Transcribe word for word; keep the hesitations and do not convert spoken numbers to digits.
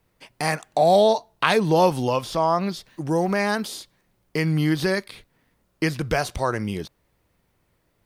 And all, I love love songs. Romance in music is the best part of music.